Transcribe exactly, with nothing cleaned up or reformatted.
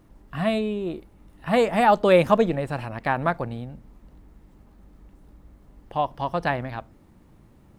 ให้ให้ให้เอาตัวเองเข้าไปอยู่ในสถานการณ์มากกว่านี้พอพอเข้าใจไหมครับ